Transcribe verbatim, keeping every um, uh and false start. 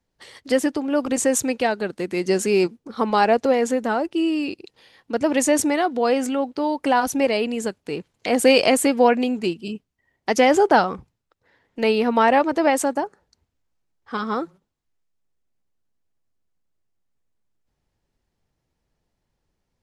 जैसे तुम लोग रिसेस में क्या करते थे? जैसे हमारा तो ऐसे था कि मतलब रिसेस में ना बॉयज लोग तो क्लास में रह ही नहीं सकते, ऐसे ऐसे वार्निंग थी कि। अच्छा ऐसा था। नहीं हमारा मतलब ऐसा था। हाँ हाँ।